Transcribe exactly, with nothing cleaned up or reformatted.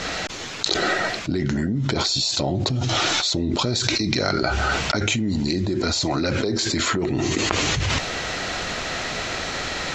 Les glumes, persistantes, sont presque égales, acuminées dépassant l'apex des fleurons.